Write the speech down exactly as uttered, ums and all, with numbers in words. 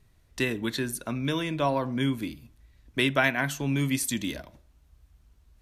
did, which is a million dollar movie made by an actual movie studio.